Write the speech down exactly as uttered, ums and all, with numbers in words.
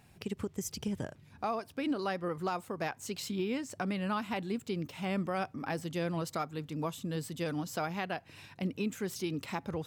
to put this together? Oh, it's been a labour of love for about six years. I mean, and I had lived in Canberra as a journalist. I've lived in Washington as a journalist, so I had a, an interest in capital